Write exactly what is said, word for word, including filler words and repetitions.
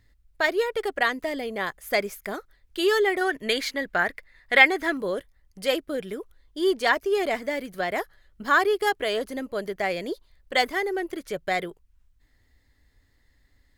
పర్యాటక ప్రాంతాలైన Sariska, Keoladeo national park, Ranthambore, జైపూర్లు ఈ జాతీయ రహదారి ద్వారా భారీగా ప్రయోజనం పొందుతాయని ప్రధానమంత్రి చెప్పారు.